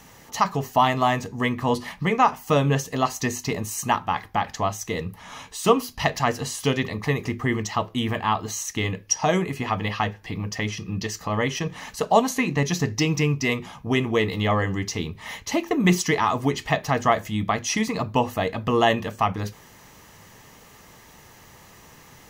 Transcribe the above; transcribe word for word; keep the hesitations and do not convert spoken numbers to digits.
tackle fine lines, wrinkles, bring that firmness, elasticity and snapback back to our skin. Some peptides are studied and clinically proven to help even out the skin tone if you have any hyperpigmentation and discoloration. So honestly, they're just a ding ding ding win-win in your own routine. Take the mystery out of which peptide's right for you by choosing a buffet, a blend of fabulous